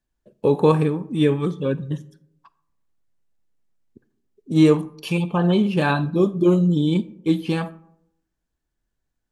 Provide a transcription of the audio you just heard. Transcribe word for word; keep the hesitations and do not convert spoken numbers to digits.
ocorreu e eu vou ser honesto. E eu tinha planejado dormir, eu tinha